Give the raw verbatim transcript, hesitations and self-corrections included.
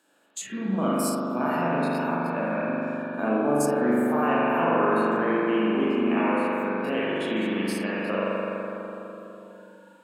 Two months. I haven't talked to him uh, once every five hours during the waking hours of the day, which usually extends up